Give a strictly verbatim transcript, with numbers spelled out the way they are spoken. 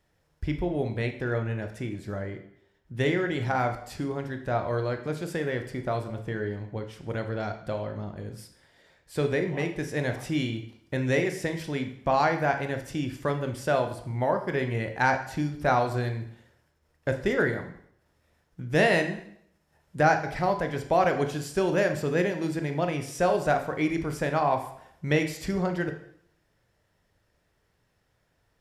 people will make their own N F Ts, right? They already have two hundred thousand, or like, let's just say they have two thousand Ethereum, which whatever that dollar amount is. So they make this N F T and they essentially buy that N F T from themselves, marketing it at two thousand Ethereum. Then that account that just bought it, which is still them, so they didn't lose any money, sells that for eighty percent off, makes two hundred